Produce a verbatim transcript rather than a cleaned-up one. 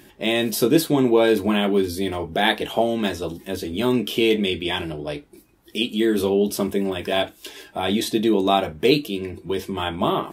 And so this one was when I was, you know, back at home as a, as a young kid, maybe, I don't know, like eight years old, something like that. I used to do a lot of baking with my mom.